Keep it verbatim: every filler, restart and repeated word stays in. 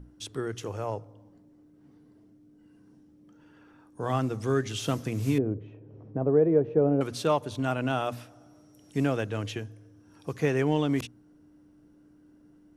spiritual help. We're on the verge of something huge. Now, the radio show in and of itself is not enough. You know that, don't you? Okay, they won't let me